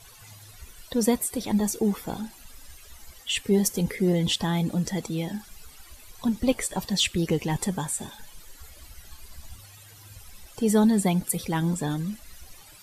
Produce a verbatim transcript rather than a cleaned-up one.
Du setzt dich an das Ufer, spürst den kühlen Stein unter dir und blickst auf das spiegelglatte Wasser. Die Sonne senkt sich langsam